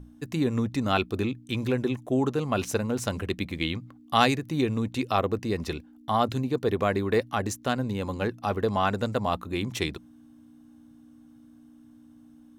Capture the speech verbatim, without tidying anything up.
ആയിരത്തി എണ്ണൂറ്റി നാല്പതിൽ ഇംഗ്ലണ്ടിൽ കൂടുതൽ മത്സരങ്ങൾ സംഘടിപ്പിക്കുകയും ആയിരത്തി എണ്ണൂറ്റി അറുപത്തിയഞ്ചിൽ ആധുനിക പരിപാടിയുടെ അടിസ്ഥാന നിയമങ്ങൾ അവിടെ മാനദണ്ഡമാക്കുകയും ചെയ്തു.